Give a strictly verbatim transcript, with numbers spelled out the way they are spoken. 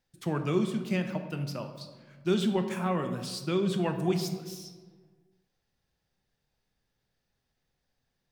toward those who can't help themselves, those who are powerless, those who are voiceless.